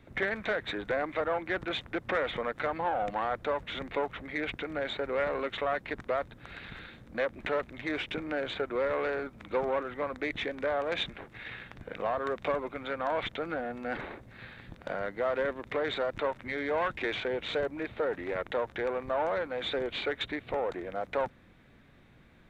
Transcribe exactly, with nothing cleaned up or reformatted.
Okay, in Texas. Damn if I don't get this depressed when I come home. I talked to some folks from Houston. They said, well, it looks like it's about nip and tuck in Houston. They said, well, uh, Goldwater's going to beat you in Dallas. And a lot of Republicans in Austin, and uh, I got every place. I talked to New York. They say it's seventy thirty. I talked to Illinois, and they say it's sixty forty. And I talked